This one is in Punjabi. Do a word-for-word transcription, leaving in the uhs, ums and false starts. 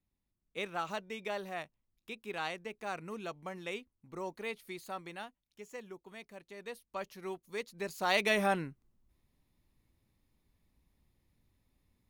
ਇਹ ਰਾਹਤ ਦੀ ਗੱਲ ਹੈ ਕਿ ਕਿਰਾਏ ਦੇ ਘਰ ਨੂੰ ਲੱਭਣ ਲਈ ਬ੍ਰੋਕਰੇਜ ਫੀਸਾਂ ਬਿਨਾਂ ਕਿਸੇ ਲੁਕਵੇਂ ਖਰਚੇ ਦੇ ਸਪੱਸ਼ਟ ਰੂਪ ਵਿੱਚ ਦਰਸਾਏ ਗਏ ਹਨ।